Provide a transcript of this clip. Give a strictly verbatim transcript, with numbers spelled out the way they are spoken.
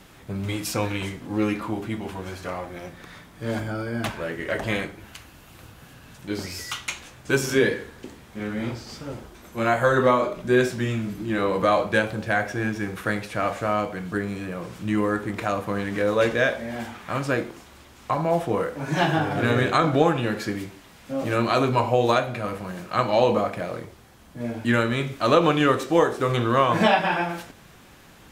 and meet so many really cool people from this job, man. Yeah, hell yeah. Like, I can't, this is, this is it, you know what I mean? When I heard about this being, you know, about death and taxes and Frank's Chop Shop and bringing, you know, New York and California together like that, yeah. I was like, I'm all for it. You know what I mean? I'm born in New York City. Oh. You know, I lived my whole life in California. I'm all about Cali. Yeah. You know what I mean? I love my New York sports, don't get me wrong.